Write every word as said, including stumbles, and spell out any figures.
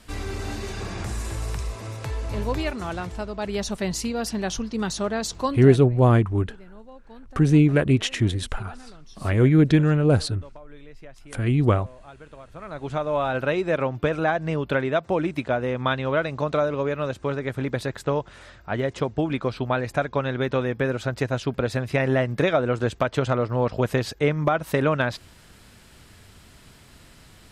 El gobierno ha lanzado varias ofensivas en las últimas horas contra... Here is a wide wood. Prithee, let each choose his path. I owe you a dinner and a lesson. Fare you well. Han acusado al rey de romper la neutralidad política, de maniobrar en contra del gobierno después de que Felipe sexto haya hecho público su malestar con el veto de Pedro Sánchez a su presencia en la entrega de los despachos a los nuevos jueces en Barcelona.